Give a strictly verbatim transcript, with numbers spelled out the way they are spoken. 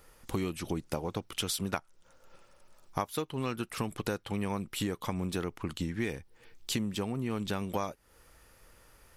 보여주고 있다고 덧붙였습니다. 앞서 도널드 트럼프 대통령은 비핵화 문제를 풀기 위해 김정은 위원장과